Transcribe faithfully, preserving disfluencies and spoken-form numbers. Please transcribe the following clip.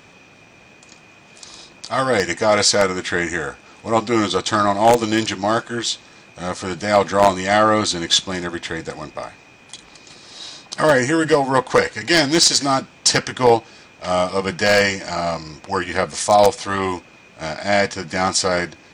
Alright, it got us out of the trade here. What I'll do is I'll turn on all the ninja markers uh, for the day. I'll draw on the arrows and explain every trade that went by. Alright, here we go real quick. Again, this is not typical uh, of a day um, where you have the follow through, uh, add to the downside